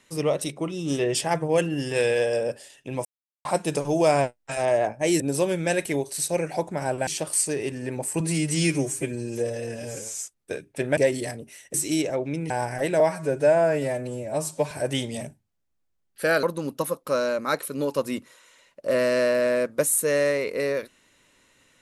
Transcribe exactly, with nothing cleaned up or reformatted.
دلوقتي كل شعب هو ال- المفروض يحدد هو عايز النظام الملكي واختصار الحكم على الشخص اللي المفروض يديره في ال- في المجال الجاي يعني. بس ايه او مين عيلة واحدة ده يعني اصبح قديم يعني. فعلا برضو متفق آه، معاك في النقطة دي. آه، بس آه،